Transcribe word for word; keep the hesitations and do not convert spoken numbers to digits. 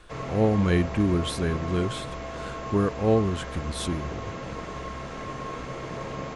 All may do as they list, where all is concealed.